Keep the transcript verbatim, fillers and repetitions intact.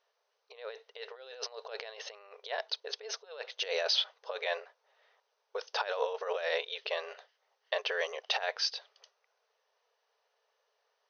you know, it, it really doesn't look like anything yet. It's basically like a J S plugin with title overlay. You can enter in your text.